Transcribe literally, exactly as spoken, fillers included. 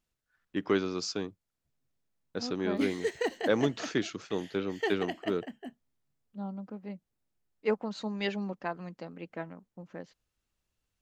e coisas assim. Essa okay. miudinha. É muito fixe o filme, estejam-me que ver. Não, nunca vi. Eu consumo mesmo um mercado muito americano, confesso.